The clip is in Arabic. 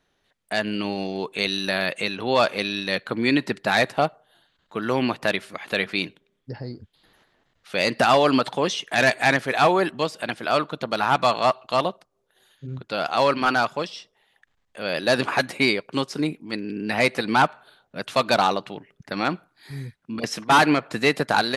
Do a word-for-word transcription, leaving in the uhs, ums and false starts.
انه ال- اللي هو الكوميونتي بتاعتها كلهم محترف محترفين. دي حقيقة. فانت اول ما تخش، انا انا في الاول، بص انا في الاول كنت بلعبها غ- غلط. مم. كنت اول ما انا اخش آه، لازم حد يقنصني من نهاية الماب، اتفجر على طول. تمام. مم. بس بعد ما ابتديت اتعلم